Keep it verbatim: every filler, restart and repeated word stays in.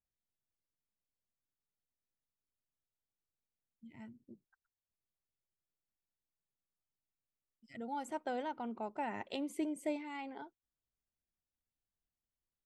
Dạ. Dạ đúng rồi, sắp tới là còn có cả em xinh Say Hi nữa.